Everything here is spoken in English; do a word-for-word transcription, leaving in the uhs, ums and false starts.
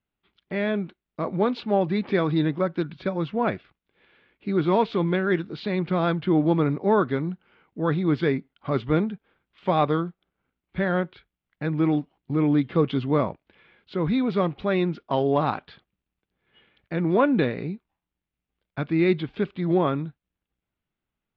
And uh, one small detail he neglected to tell his wife. He was also married at the same time to a woman in Oregon, where he was a husband, father, parent, and little little league coach as well. So he was on planes a lot. And one day, at the age of fifty-one,